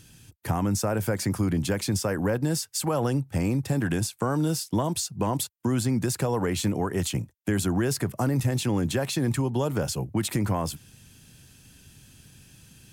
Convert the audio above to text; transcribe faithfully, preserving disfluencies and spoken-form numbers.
Common side effects include injection site redness, swelling, pain, tenderness, firmness, lumps, bumps, bruising, discoloration, or itching. There's a risk of unintentional injection into a blood vessel, which can cause